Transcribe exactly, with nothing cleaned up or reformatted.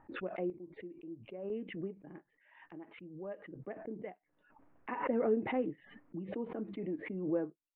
were able to engage with that and actually work to the breadth and depth at their own pace. We saw some students who were